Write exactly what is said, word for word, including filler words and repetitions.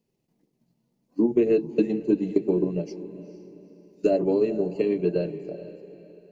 رو بهت بدیم تو دیگه پررو نشو. ضربه‌های محکمی به در می‌زند.